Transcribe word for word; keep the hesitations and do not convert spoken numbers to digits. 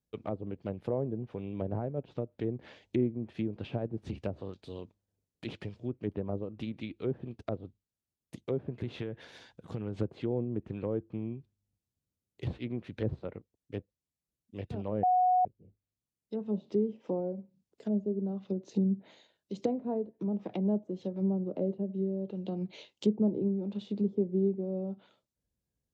also mit meinen Freunden von meiner Heimatstadt bin, irgendwie unterscheidet sich das. Also ich bin gut mit dem, also die, die, öffent, also die öffentliche Konversation mit den Leuten ist irgendwie besser mit, mit ja. den neuen. Ja, verstehe ich voll. Kann ich sehr gut nachvollziehen. Ich denke halt, man verändert sich ja, wenn man so älter wird und dann geht man irgendwie unterschiedliche Wege.